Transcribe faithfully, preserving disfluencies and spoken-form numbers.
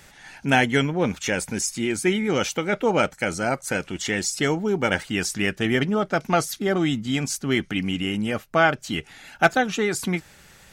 На Гёнвон, в частности, заявила, что готова отказаться от участия в выборах, если это вернет атмосферу единства и примирения в партии, а также СМИ.